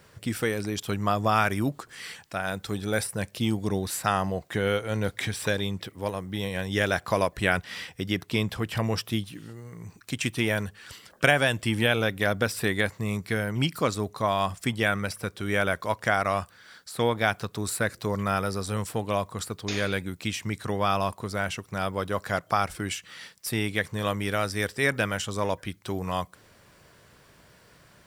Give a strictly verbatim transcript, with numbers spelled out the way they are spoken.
kifejezést, hogy már várjuk, tehát, hogy lesznek kiugró számok önök szerint valamilyen jelek alapján. Egyébként, hogyha most így kicsit ilyen preventív jelleggel beszélgetnénk, mik azok a figyelmeztető jelek, akár a szolgáltató szektornál, ez az önfoglalkoztató jellegű kis mikrovállalkozásoknál, vagy akár párfős cégeknél, amire azért érdemes az alapítónak